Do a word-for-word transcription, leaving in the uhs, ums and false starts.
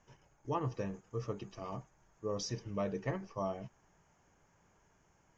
One of them, with a guitar, were sitting by the campfire.